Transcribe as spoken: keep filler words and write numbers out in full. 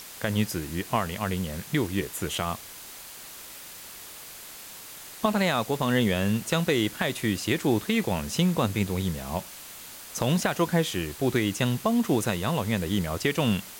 该女子于二零二零年六月自杀。澳大利亚国防人员将被派去协助推广新冠病毒疫苗。从下周开始，部队将帮助在养老院的疫苗接种